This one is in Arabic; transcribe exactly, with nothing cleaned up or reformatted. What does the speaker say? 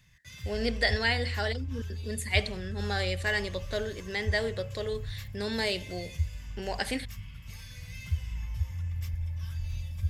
ونبدأ نوعي اللي حوالينا ونساعدهم ان هم فعلا يبطلوا الادمان ده، ويبطلوا ان هم يبقوا موقفين.